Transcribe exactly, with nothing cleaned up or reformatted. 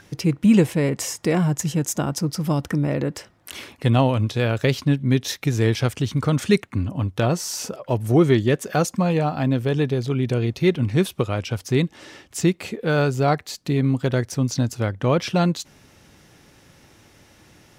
Bielefeld, der hat sich jetzt dazu zu Wort gemeldet. Genau, und er rechnet mit gesellschaftlichen Konflikten. Und das, obwohl wir jetzt erstmal ja eine Welle der Solidarität und Hilfsbereitschaft sehen. Zick äh, sagt dem Redaktionsnetzwerk Deutschland,